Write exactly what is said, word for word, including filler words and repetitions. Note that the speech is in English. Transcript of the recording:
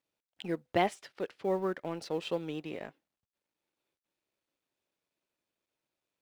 your best foot forward on social media.